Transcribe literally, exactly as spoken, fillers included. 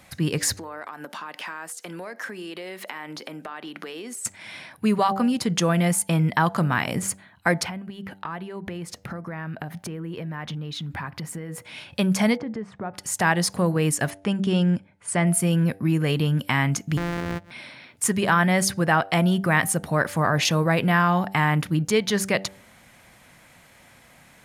we explore on the podcast in more creative and embodied ways, we welcome you to join us in Alchemize, our ten-week audio-based program of daily imagination practices intended to disrupt status quo ways of thinking, sensing, relating, and being. To be honest, without any grant support for our show right now, and we did just get to